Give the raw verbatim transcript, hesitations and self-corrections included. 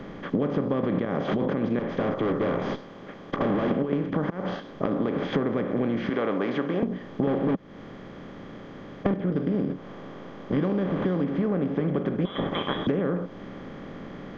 What's above a gas? What comes next after a gas? A light wave, perhaps? Uh, like sort of like when you shoot out a laser beam? Well, when you through the beam, you don't necessarily feel anything, but the beam is there.